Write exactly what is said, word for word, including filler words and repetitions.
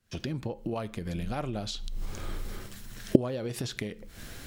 mucho tiempo, o hay que delegarlas, o hay a veces que